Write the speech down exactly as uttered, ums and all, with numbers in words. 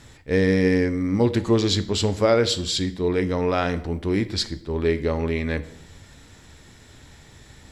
E molte cose si possono fare sul sito legaonline punto it, scritto Lega Online.